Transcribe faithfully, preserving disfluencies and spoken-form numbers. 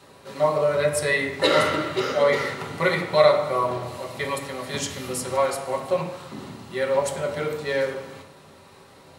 Mogu da ove dece i ovih prvih koraka u aktivnostima fizičkim da se bave sportom, jer opština Pirot je